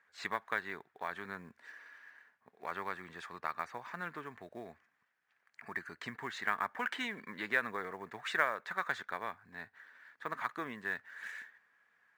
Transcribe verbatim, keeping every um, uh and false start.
집 앞까지 와주는 와줘가지고 이제 저도 나가서 하늘도 좀 보고 우리 그 김폴 씨랑 아 폴킴 얘기하는 거예요. 여러분도 혹시라 착각하실까봐. 네, 저는 가끔 이제